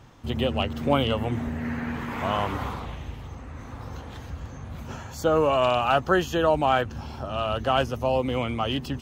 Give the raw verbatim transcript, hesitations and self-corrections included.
to get like twenty of them. Um, so uh, I appreciate all my uh, guys that follow me on my YouTube